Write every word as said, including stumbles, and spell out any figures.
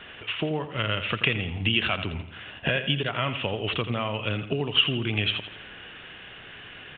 voorverkenning die je gaat doen. He, iedere aanval, of dat nou een oorlogsvoering is